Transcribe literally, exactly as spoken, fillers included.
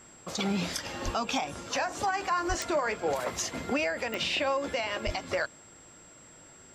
To me. Okay, just like on the storyboards, we are going to show them at their